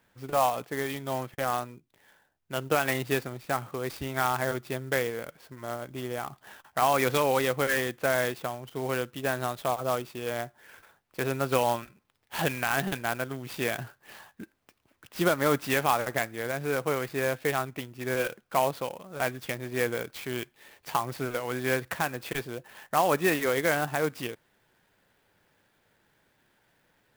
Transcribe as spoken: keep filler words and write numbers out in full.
不知道这个运动非常能锻炼一些什么像核心啊，还有肩背的什么力量。然后有时候我也会在小红书或者 B 站上刷到一些，就是那种很难很难的路线，基本没有解法的感觉，但是会有一些非常顶级的高手来自全世界的去尝试的，我就觉得看的确实。然后我记得有一个人还有解。